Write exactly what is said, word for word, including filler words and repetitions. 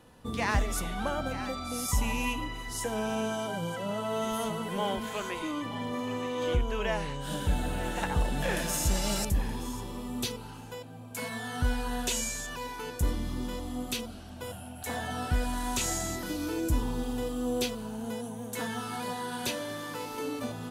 Got it. So mama, let me see some. Come on for me. Can you do that?